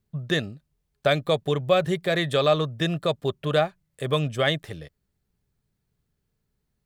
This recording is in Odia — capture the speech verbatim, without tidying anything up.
ଉଦ୍ଦିନ୍ ତାଙ୍କ ପୂର୍ବାଧିକାରୀ ଜଲାଲୁଦ୍ଦିନ୍‌ଙ୍କ ପୁତୁରା ଏବଂ ଜ୍ୱାଇଁ ଥିଲେ ।